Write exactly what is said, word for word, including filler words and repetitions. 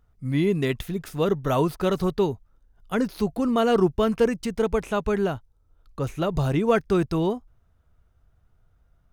मी नेटफ्लिक्सवर ब्राउझ करत होतो आणि चुकून मला रूपांतरित चित्रपट सापडला. कसला भारी वाटतोय तो!